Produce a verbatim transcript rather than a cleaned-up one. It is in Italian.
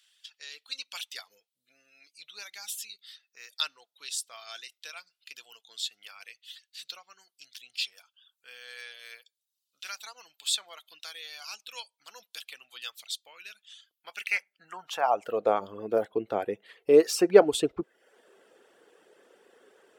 Eh, quindi partiamo. I due ragazzi eh, hanno questa lettera che devono consegnare, si trovano in trincea. Eh, della trama non possiamo raccontare altro, ma non perché non vogliamo fare spoiler, ma perché non c'è altro da, da raccontare. E seguiamo sempre...